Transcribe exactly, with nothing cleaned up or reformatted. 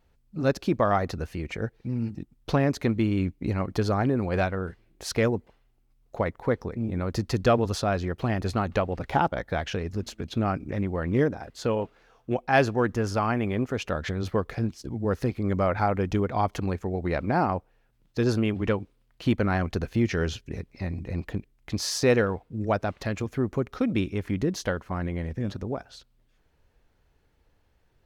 let's keep our eye to the future. Mm. Plans can be, you know, designed in a way that are scalable quite quickly. You know, to, to double the size of your plant is not double the capex. Actually, it's it's not anywhere near that. So as we're designing infrastructure, as we're we're thinking about how to do it optimally for what we have now, that doesn't mean we don't keep an eye out to the future and and con- consider what that potential throughput could be if you did start finding anything to the west.